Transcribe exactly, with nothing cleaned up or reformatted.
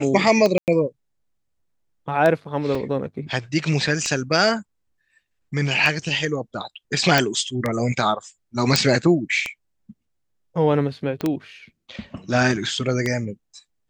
قول. محمد رمضان. عارف محمد رمضان اكيد. هديك مسلسل بقى من الحاجات الحلوه بتاعته، اسمع الاسطوره، لو انت عارفه، لو ما سمعتوش. هو انا ما سمعتوش. لا الاسطوره ده جامد.